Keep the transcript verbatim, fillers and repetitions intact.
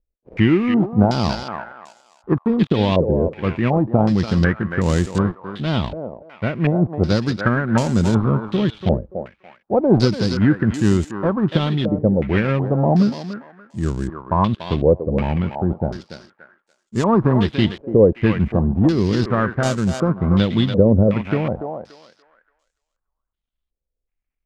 Choose now. It seems so obvious, but the only time we can make a choice is now. That means that every current moment is a choice point. What is it that you can choose every time you become aware of the moment? Your response to what the moment presents. The only thing that keeps choice hidden from view is our pattern thinking that we don't have a choice.